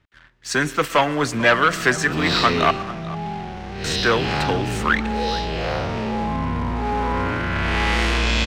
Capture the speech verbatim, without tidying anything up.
Since the phone was never physically hung up, still toll-free.